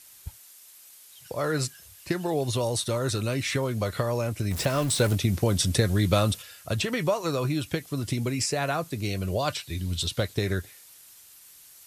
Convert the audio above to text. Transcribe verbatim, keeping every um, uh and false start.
As far as Timberwolves All-Stars, a nice showing by Karl Anthony Towns, seventeen points and ten rebounds. Uh, Jimmy Butler, though, he was picked for the team, but he sat out the game and watched it. He was a spectator.